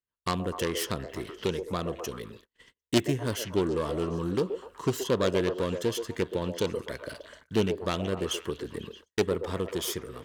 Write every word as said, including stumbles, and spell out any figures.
আমরা চাই শান্তি, দৈনিক মানব জমিন। ইতিহাস গড়ল আলুর মূল্য খুচরা বাজারে পঞ্চাশ থেকে পঞ্চান্ন টাকা, দৈনিক বাংলাদেশ প্রতিদিন। এবার ভারতের শিরোনাম।